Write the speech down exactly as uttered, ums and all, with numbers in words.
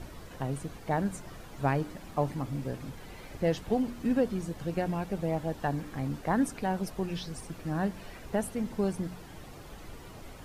dreißig ganz weit aufmachen würden. Der Sprung über diese Triggermarke wäre dann ein ganz klares bullisches Signal, das den Kursen